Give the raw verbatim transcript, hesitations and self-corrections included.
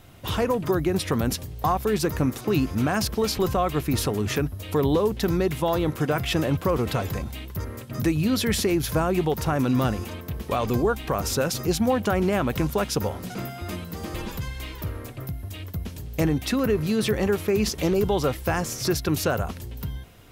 Heidelberg Instruments offers a complete maskless lithography solution for low to mid-volume production and prototyping. The user saves valuable time and money, while the work process is more dynamic and flexible. An intuitive user interface enables a fast system setup.